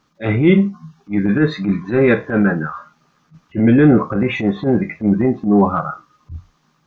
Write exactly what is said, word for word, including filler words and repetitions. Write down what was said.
Ahil yebda seg Lezzayer Tamaneɣt, kemmlen leqdic-nsen deg temdint n Wehran.